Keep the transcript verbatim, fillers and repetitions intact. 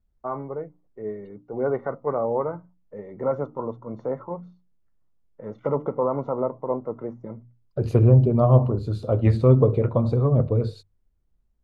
hambre. Eh, te voy a dejar por ahora. Eh, gracias por los consejos. Eh, espero que podamos hablar pronto, Cristian. Excelente, no, pues es- aquí estoy, cualquier consejo me puedes